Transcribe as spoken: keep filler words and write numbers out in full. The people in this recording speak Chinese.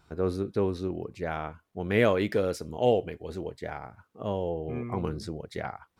都是都是我家，我没有一个什么哦，美国是我家，哦，嗯、澳门是我家，